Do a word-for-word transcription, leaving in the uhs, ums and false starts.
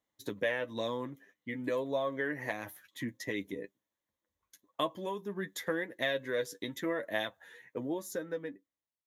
a bad loan, you no longer have to take it. Upload the return address into our app, and we'll send them an